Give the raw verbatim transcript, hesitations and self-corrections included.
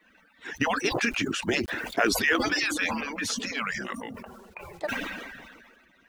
You will introduce me as the amazing Mysterio.